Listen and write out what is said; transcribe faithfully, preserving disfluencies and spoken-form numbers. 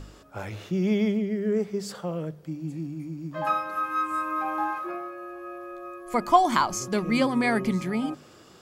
I hear his heartbeat. For Coalhouse, the real American dream